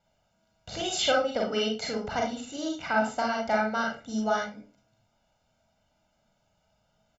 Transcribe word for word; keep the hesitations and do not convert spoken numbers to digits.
Please show me the way to Pardesi Khalsa Dharmak Diwan.